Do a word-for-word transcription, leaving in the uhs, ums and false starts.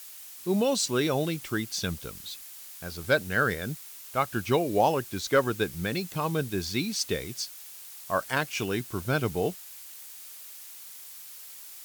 who mostly only treat symptoms. As a veterinarian, Doctor Joel Wallach discovered that many common disease states are actually preventable